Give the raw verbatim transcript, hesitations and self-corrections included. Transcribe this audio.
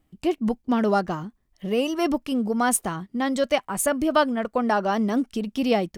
Ticket book ಮಾಡೋವಾಗ railway booking ಗುಮಾಸ್ತ ನನ್ ಜೊತೆ ಅಸಭ್ಯವಾಗ್ ನಡ್ಕೊಂಡಾಗ ನಂಗ್ ಕಿರ್ಕಿರಿ ಆಯ್ತು.